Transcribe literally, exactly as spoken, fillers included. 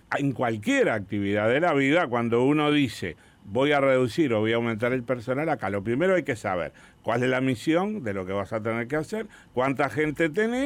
En cualquier actividad de la vida, cuando uno dice voy a reducir o voy a aumentar el personal, acá lo primero hay que saber cuál es la misión de lo que vas a tener que hacer, cuánta gente tenés,